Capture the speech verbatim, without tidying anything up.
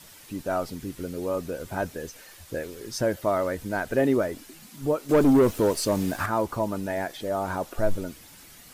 few thousand people in the world that have had this. That we're so far away from that. But anyway, what what are your thoughts on how common they actually are, how prevalent